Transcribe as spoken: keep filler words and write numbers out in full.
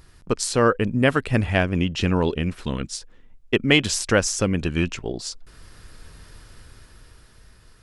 But, sir, it never can have any general influence. It may distress some individuals.